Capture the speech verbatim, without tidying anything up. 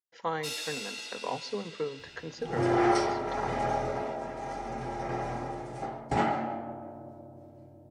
Qualifying tournaments have also improved considerably in recent times.